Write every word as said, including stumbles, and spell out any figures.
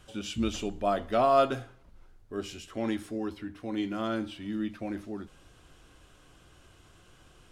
Dismissal by God, verses twenty-four through twenty-nine. So you read twenty-four to